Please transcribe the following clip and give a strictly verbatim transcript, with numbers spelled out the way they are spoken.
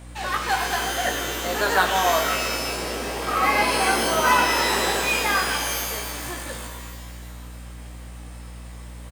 Esto es amor.